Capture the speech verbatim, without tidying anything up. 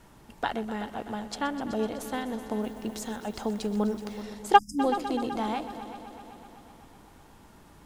bạn đang bàn ở bàn chan là bây rẽ xa nâng bông rịnh kịp xa ở thông trường môn sắp môi khi đi đáy